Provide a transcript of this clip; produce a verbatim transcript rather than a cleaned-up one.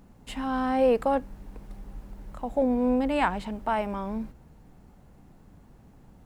ใช่ก็เขาคงไม่ได้อยากให้ฉันไปมั้ง